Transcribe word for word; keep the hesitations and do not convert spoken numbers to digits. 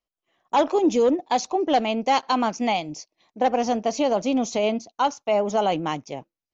El conjunt es complementa amb els nens, representació dels innocents als peus de la imatge.